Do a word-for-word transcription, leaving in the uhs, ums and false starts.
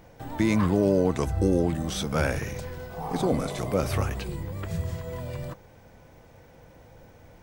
Being lord of all you survey is almost your birthright.